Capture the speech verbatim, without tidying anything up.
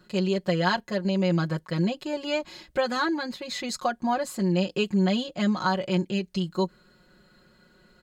के लिए तैयार करने में मदद करने के लिए प्रधानमंत्री श्री स्कॉट मॉरिसन ने एक नई एम आर एन ए टीकों